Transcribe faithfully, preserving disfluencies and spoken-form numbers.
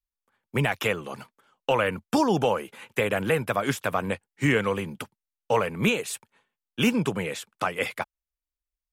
Minä kellon. Olen Puluboy, teidän lentävä ystävänne, hieno lintu. Olen mies. Lintumies, tai ehkä